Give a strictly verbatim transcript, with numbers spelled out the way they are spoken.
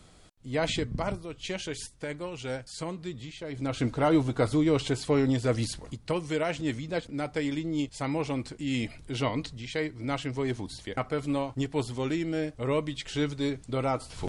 Ja się bardzo cieszę z tego, że sądy dzisiaj w naszym kraju wykazują jeszcze swoją niezawisłość. I to wyraźnie widać na tej linii samorząd i rząd dzisiaj w naszym województwie. Na pewno nie pozwolimy robić krzywdy doradztwu.